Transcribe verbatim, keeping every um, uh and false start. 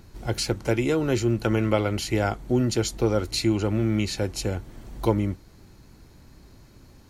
Acceptaria un Ajuntament valencià un gestor d'arxius amb un missatge com